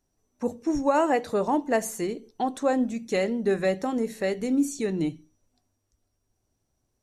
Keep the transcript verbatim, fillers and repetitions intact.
Pour pouvoir être remplacé, Antoine Duquesne devait en effet démissionner.